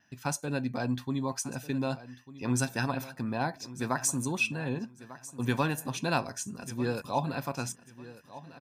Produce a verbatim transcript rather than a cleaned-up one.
Fassbender, die beiden Tonyboxen-Erfinder, die haben gesagt, wir haben einfach gemerkt, wir wachsen so schnell und wir wollen jetzt noch schneller wachsen. Also wir brauchen einfach das